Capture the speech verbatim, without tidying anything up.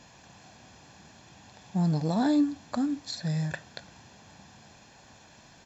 онлайн концерт